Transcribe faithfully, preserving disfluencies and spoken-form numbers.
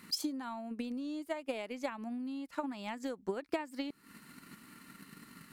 चीनआव बेनि जायगायारि जामुंनि थावनाया जोबोद गाज्रि।